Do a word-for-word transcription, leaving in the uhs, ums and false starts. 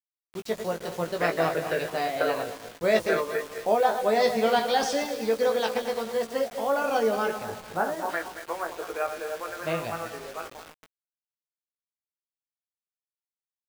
Escuche fuerte, fuerte para toda la gente que está en la radio. Voy a decir hola, voy a decir hola clase y yo quiero que la gente conteste hola Radiomarca, ¿vale? Un momento, un momento, te voy a poner una mano. Venga.